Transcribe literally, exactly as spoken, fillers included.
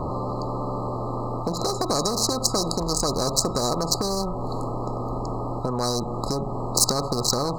And stuff with other ships, like, you can just, like, exit the atmosphere and, like, get stuff yourself.